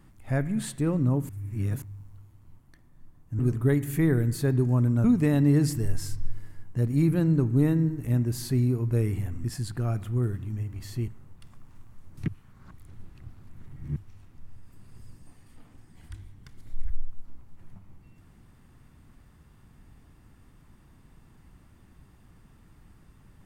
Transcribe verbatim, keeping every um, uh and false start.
Have you still no faith? And with great fear, and said to one another, Who then is this, that even the wind and the sea obey him? This is God's word. You may be seated.